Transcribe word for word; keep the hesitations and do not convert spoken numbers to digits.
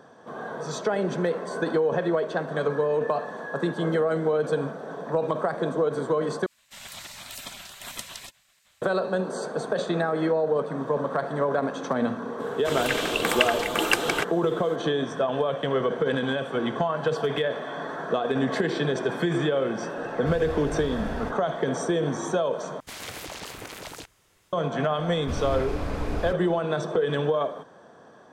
It's a strange mix that you're heavyweight champion of the world, but I think in your own words and Rob McCracken's words as well, you're still developments, especially now you are working with Rob McCracken, your old amateur trainer. Yeah, man. Like, all the coaches that I'm working with are putting in an effort. You can't just forget, like, the nutritionists, the physios, the medical team, McCracken, Sims, Selps. Do you know what I mean? So everyone that's putting in work